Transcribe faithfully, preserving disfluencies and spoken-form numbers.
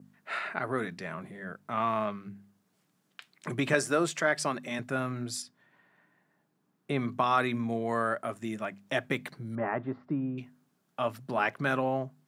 I wrote it down here. Um, because those tracks on Anthems embody more of the like epic majesty of black metal